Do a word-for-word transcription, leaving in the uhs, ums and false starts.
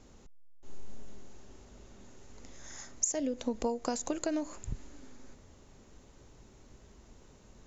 салют у паука сколько ног